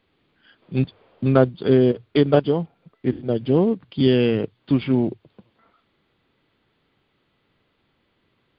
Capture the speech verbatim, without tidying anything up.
Et Nadjo, et Nadjo qui est toujours